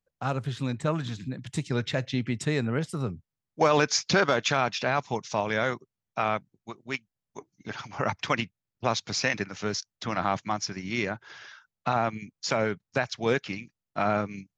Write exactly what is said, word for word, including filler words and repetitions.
artificial intelligence, in particular ChatGPT and the rest of them? Well, it's turbocharged our portfolio. Uh, we, we're up twenty plus percent in the first two and a half months of the year. Um, so that's working. Um,